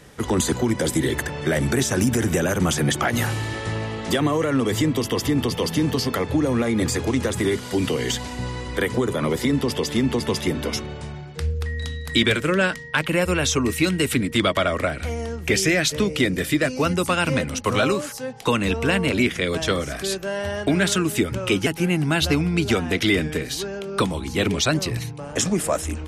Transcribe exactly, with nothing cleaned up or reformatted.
Con Securitas Direct, la empresa líder de alarmas en España. Llama ahora al novecientos, doscientos, doscientos o calcula online en securitas direct punto es. Recuerda novecientos, doscientos, doscientos. Iberdrola ha creado la solución definitiva para ahorrar. Que seas tú quien decida cuándo pagar menos por la luz con el plan Elige ocho horas. Una solución que ya tienen más de un millón de clientes, como Guillermo Sánchez. Es muy fácil.